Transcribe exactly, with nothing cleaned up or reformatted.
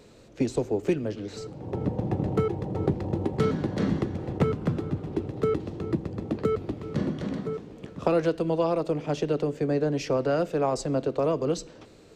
في صفوف المجلس. خرجت مظاهرة حاشدة في ميدان الشهداء في العاصمة طرابلس